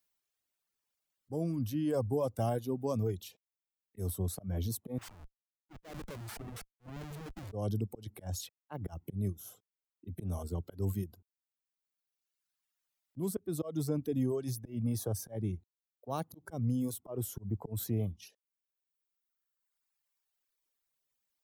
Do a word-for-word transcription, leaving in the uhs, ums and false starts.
Bom dia, boa tarde ou boa noite. Eu sou o Samer Spencer e trago para vocês mais um episódio do podcast H P News, Hipnose ao pé do ouvido. Nos episódios anteriores dei início à série Quatro Caminhos para o Subconsciente.